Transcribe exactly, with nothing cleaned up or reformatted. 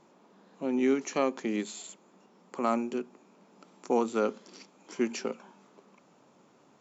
A new track is planned for the future.